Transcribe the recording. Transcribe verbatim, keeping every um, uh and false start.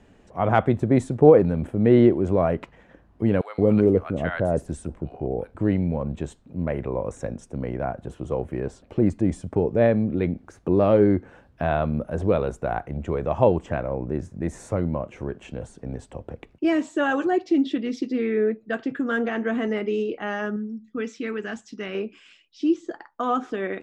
I'm happy to be supporting them. For me, it was like, you know, when, when we were looking at our charities to support, Green One just made a lot of sense to me. That just was obvious. Please do support them, links below. Um, as well as that, enjoy the whole channel. There's, there's so much richness in this topic. Yes, so I would like to introduce you to Doctor Kumangandra Hannedy, um, who is here with us today. She's author